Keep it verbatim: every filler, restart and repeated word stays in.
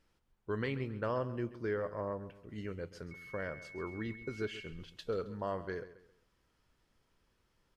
Remaining non-nuclear armed units in France were repositioned to Marville.